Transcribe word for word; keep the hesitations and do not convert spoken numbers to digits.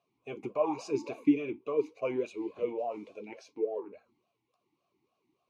If the boss is defeated, both players will go on to the next board.